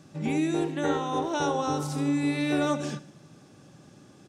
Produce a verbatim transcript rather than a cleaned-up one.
You know how I feel.